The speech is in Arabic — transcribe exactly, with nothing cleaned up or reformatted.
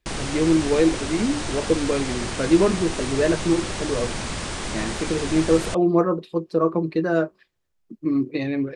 اديهم الموبايل القديم واخد موبايل جديد. فدي برضو خلي بالك نقطه حلوه قوي، يعني فكره ان انت بس اول مره بتحط رقم كده، م- يعني